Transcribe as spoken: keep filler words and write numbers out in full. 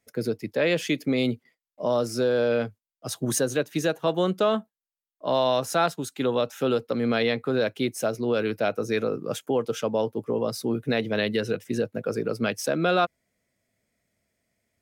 közötti teljesítmény, az, az húszezret fizet havonta, a százhúsz kilowatt fölött, ami már ilyen közel kétszáz lóerő, tehát azért a, a sportosabb autókról van szó, ők negyvenegyezret fizetnek, azért az megy szemmel.